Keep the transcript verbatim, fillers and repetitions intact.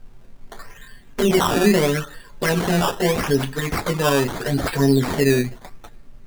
In December, one-half forces breached the walls and stormed the city.